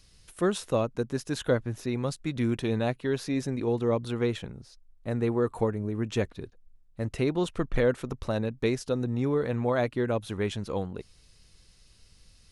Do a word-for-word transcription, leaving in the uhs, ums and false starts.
First thought that this discrepancy must be due to inaccuracies in the older observations, and they were accordingly rejected, and tables prepared for the planet based on the newer and more accurate observations only.